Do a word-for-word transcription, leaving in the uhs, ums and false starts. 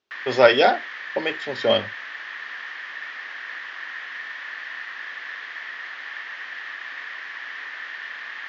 Usar I A? Como é que funciona?